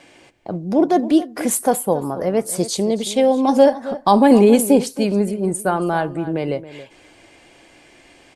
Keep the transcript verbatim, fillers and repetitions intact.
Burada bir kıstas olmalı. Evet, seçimli bir şey olmalı ama neyi seçtiğimizi insanlar bilmeli.